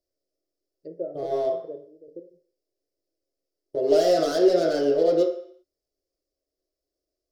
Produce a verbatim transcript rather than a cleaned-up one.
انت عندك اه فكره جديده كده؟ والله يا معلم انا اللي هو دول